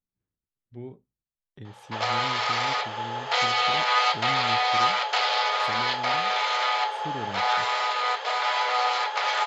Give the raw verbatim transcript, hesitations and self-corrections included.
Bu e, silahların yapımında kullanılan çeliklerin en meşhuru zamanında sur örmüşler.